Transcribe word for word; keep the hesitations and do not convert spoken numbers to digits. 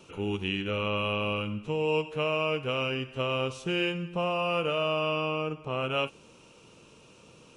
Acudirán, toca gaitas en parar para